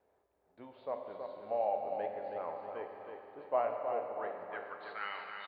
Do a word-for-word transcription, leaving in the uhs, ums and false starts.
do something small but make it sound thick, just by incorporating different sounds.